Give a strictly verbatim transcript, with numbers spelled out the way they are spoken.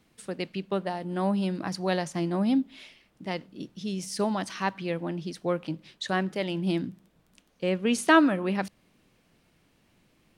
for the people that know him as well as I know him, that he's so much happier when he's working. So I'm telling him, every summer we have